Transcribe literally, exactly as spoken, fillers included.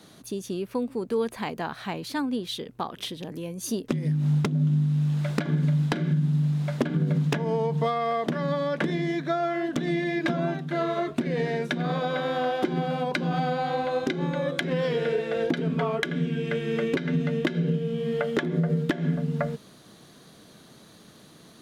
及其丰富多彩的海上历史保持着联系。